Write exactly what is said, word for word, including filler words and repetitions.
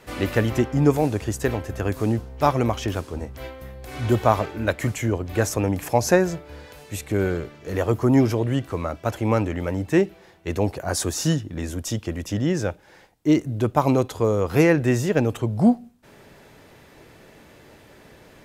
Les qualités innovantes de Christelle ont été reconnues par le marché japonais, de par la culture gastronomique française, puisqu'elle est reconnue aujourd'hui comme un patrimoine de l'humanité, et donc associe les outils qu'elle utilise, et de par notre réel désir et notre goût